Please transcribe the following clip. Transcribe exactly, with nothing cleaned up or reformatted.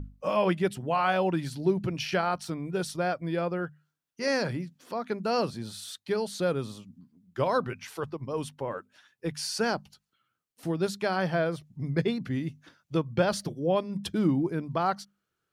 oh, he gets wild, he's looping shots and this, that, and the other. Yeah, he fucking does. His skill set is garbage for the most part, except for this guy has maybe the best one two in boxing.